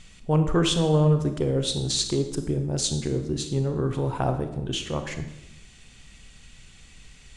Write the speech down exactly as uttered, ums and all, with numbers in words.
One person alone of the garrison escaped to be a messenger of this universal havoc and destruction.